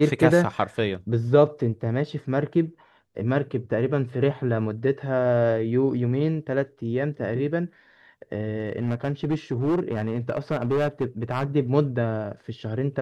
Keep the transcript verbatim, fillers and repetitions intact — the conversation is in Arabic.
غير في كفة كده حرفيا. بالظبط انت ماشي في مركب، مركب تقريبا في رحلة مدتها يو يومين تلات ايام تقريبا. آه، ان ما كانش بالشهور، يعني انت اصلا قبلها بت- بتعدي بمدة في الشهرين